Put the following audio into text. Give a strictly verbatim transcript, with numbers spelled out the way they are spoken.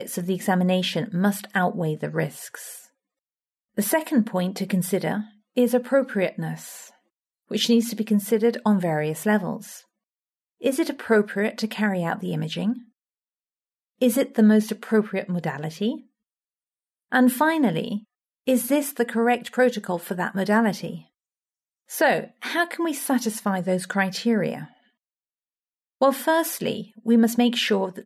of the examination must outweigh the risks. The second point to consider is appropriateness, which needs to be considered on various levels. Is it appropriate to carry out the imaging? Is it the most appropriate modality? And finally, is this the correct protocol for that modality? So, how can we satisfy those criteria? Well, firstly, we must make sure that